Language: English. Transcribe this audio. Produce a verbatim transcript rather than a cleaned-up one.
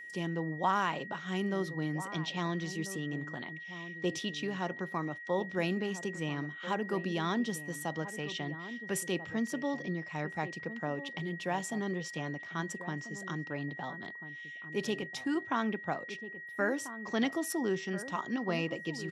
understand the why behind those wins and challenges you're seeing in clinic. They teach you how to perform a full brain-based exam, how to go beyond just the subluxation, but stay principled in your chiropractic approach and address and understand the consequences on brain development. They take a two-pronged approach. First, clinical solutions taught in a way that gives you